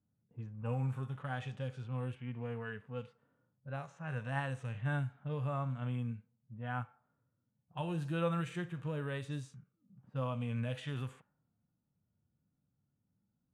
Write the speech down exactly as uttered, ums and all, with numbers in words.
He's known for the crash at Texas Motor Speedway where he flips. But outside of that, it's like, huh, ho-hum. I mean, yeah. Always good on the restrictor plate races. So, I mean, next year's a...